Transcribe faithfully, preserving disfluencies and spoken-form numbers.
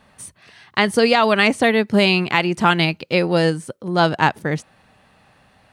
And so, yeah, when I started playing Addy Tonic, it was love at first.